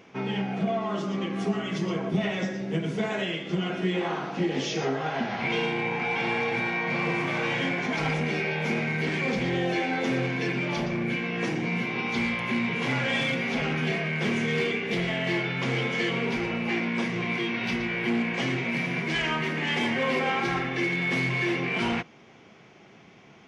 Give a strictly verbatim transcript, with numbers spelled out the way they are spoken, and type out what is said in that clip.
Them cars when the trains went past, and if that ain't country, I'll kiss your ass.